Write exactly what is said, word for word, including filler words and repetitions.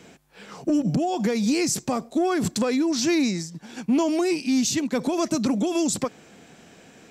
У Бога есть покой в твою жизнь, но мы ищем какого-то другого успокоения.